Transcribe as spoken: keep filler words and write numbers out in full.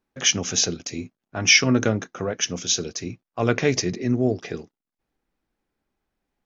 Correctional Facility and Shawnigung Correctional Facility are located in Wallkill.